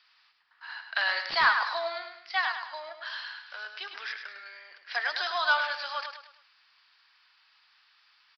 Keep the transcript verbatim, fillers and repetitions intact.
呃，架空架空，呃，并不是，嗯，反正最后倒是最后。